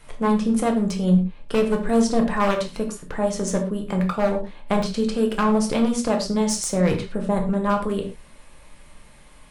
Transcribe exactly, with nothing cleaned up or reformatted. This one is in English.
nineteen seventeen gave the president power to fix the prices of wheat and coal and to take almost any steps necessary to prevent monopoly